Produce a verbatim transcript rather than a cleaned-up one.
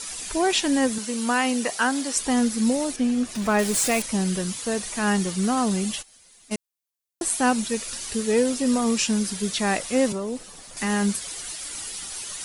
Portion as the mind understands more things by the second and third kind of knowledge, and is subject to those emotions which are evil and